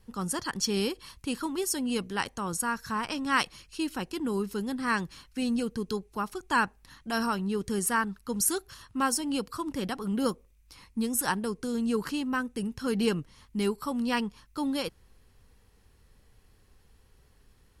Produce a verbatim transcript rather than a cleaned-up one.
còn rất hạn chế, thì không ít doanh nghiệp lại tỏ ra khá e ngại khi phải kết nối với ngân hàng vì nhiều thủ tục quá phức tạp, đòi hỏi nhiều thời gian, công sức mà doanh nghiệp không thể đáp ứng được. Những dự án đầu tư nhiều khi mang tính thời điểm, nếu không nhanh, công nghệ